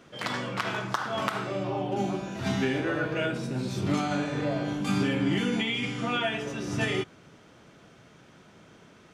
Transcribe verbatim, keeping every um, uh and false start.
Bitterness and strife, then you need Christ to save.